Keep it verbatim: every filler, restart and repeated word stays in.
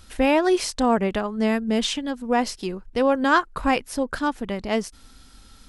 fairly started on their mission of rescue, they were not quite so confident as